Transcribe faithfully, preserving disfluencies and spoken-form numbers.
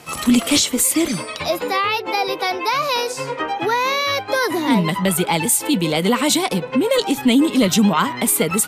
خطوا لكشف السر. استعد لتندهش وتذهل من مخبز أليس في بلاد العجائب من الاثنين إلى الجمعة السادس